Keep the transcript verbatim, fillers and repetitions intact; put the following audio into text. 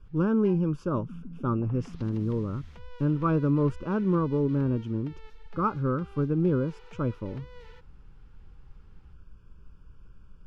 Lanley himself found the Hispaniola, and by the most admirable management got her for the merest trifle.